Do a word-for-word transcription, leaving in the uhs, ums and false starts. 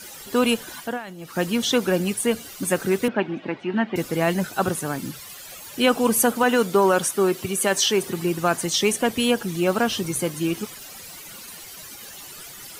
территорий, ранее входивших в границы закрытых административно-территориальных образований. И о курсах валют: доллар стоит пятьдесят шесть рублей двадцать шесть копеек, евро шестьдесят девять рублей.